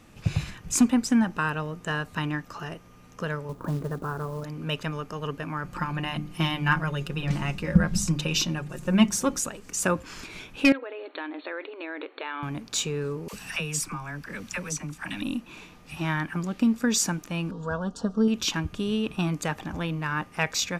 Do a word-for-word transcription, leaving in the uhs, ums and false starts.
Sometimes in the bottle, the finer clit glitter will cling to the bottle and make them look a little bit more prominent and not really give you an accurate representation of what the mix looks like. So here what I had done is I already narrowed it down to a smaller group that was in front of me. And I'm looking for something relatively chunky and definitely not extra